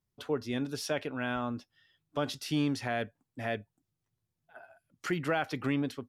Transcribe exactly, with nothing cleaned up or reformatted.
towards the end of the second round. A bunch of teams had had uh, pre-draft agreements with